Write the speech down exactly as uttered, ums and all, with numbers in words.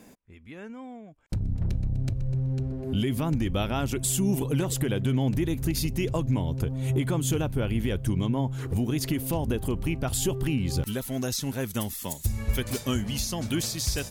Eh bien non! Les vannes des barrages s'ouvrent lorsque la demande d'électricité augmente. Et comme cela peut arriver à tout moment, vous risquez fort d'être pris par surprise. La Fondation Rêve d'enfant. Faites le un huit cents deux six sept